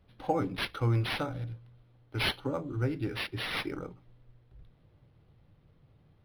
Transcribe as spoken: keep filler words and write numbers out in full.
points coincide, the scrub radius is zero.